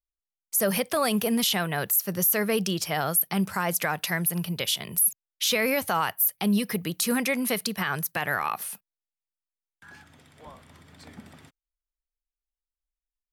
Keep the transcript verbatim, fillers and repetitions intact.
So hit the link in the show notes for the survey details and prize draw terms and conditions. Share your thoughts, and you could be two hundred fifty pounds better off.